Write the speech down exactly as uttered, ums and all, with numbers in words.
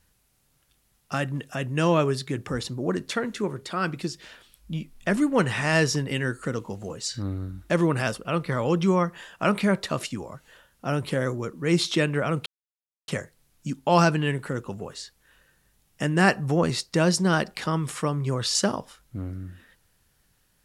I'd, I'd know I was a good person. But what it turned to over time, because you, everyone has an inner critical voice. Mm. Everyone has. I don't care how old you are. I don't care how tough you are. I don't care what race, gender. I don't care. You all have an inner critical voice. And that voice does not come from yourself. Mm.